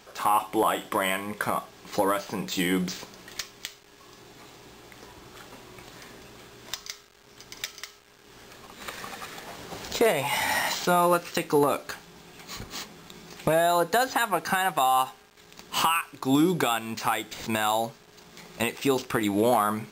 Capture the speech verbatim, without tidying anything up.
Top Light brand fluorescent tubes. Okay, so let's take a look. Well, it does have a kind of a hot glue gun type smell, and it feels pretty warm.